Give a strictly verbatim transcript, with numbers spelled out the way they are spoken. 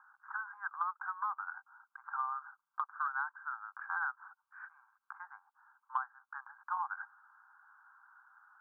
says he had loved her mother because, but for an accident of chance, she, Kitty, might have been his daughter.